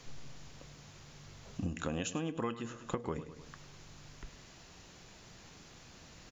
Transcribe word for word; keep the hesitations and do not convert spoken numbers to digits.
Конечно, не против. Какой?